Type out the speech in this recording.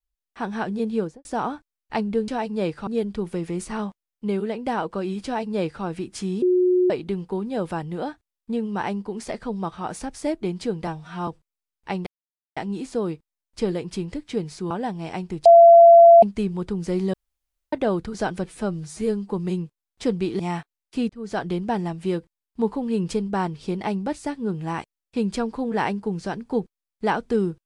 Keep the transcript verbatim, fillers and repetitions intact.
Hạng Hạo Nhiên hiểu rất rõ, anh đừng cho anh nhảy khỏi nhiên thuộc về vế sau. Nếu lãnh đạo có ý cho anh nhảy khỏi vị trí, vậy đừng cố nhờ vả nữa, nhưng mà anh cũng sẽ không mặc họ sắp xếp đến trường đẳng học. Anh đã, đã nghĩ rồi, chờ lệnh chính thức chuyển xuống đó là ngày anh từ chức. Anh tìm một thùng giấy lớn, bắt đầu thu dọn vật phẩm riêng của mình, chuẩn bị nhà. Khi thu dọn đến bàn làm việc, một khung hình trên bàn khiến anh bất giác ngừng lại. Hình trong khung là anh cùng Doãn Cục, Lão Từ,